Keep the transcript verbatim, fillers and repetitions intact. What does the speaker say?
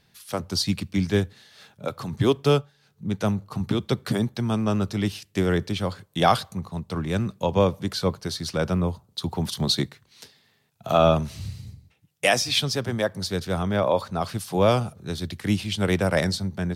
Fantasiegebilde äh, Computer. Mit einem Computer könnte man dann natürlich theoretisch auch Yachten kontrollieren, aber wie gesagt, das ist leider noch Zukunftsmusik. Ähm, ja, es ist schon sehr bemerkenswert. Wir haben ja auch nach wie vor, also die griechischen Reedereien sind meine